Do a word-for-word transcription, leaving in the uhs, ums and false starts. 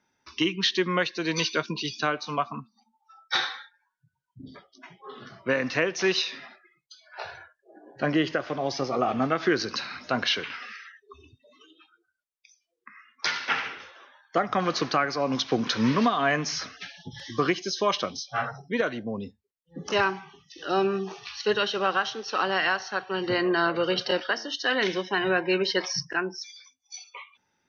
gegenstimmen möchte, den nicht öffentlichen Teil zu machen? Wer enthält sich? Dann gehe ich davon aus, dass alle anderen dafür sind. Dankeschön. Dann kommen wir zum Tagesordnungspunkt Nummer eins, Bericht des Vorstands. Wieder die Moni. Ja, ähm, es wird euch überraschen. Zuallererst hat man den äh, Bericht der Pressestelle. Insofern übergebe ich jetzt ganz